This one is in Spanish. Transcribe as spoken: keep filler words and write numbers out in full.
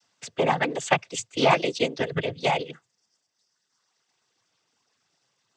Esperaba en la sacristía leyendo el breviario.